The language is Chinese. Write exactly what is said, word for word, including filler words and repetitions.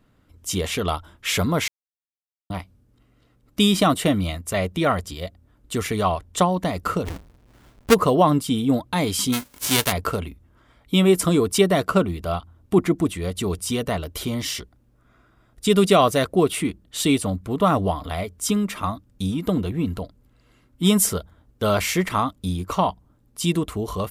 解释了什么是爱。第一项劝勉在第二节，就是要招待客旅，不可忘记用爱心接待客旅，因为曾有接待客旅的，不知不觉就接待了天使。基督教在过去是一种不断往来、经常移动的运动，因此的时常倚靠基督徒和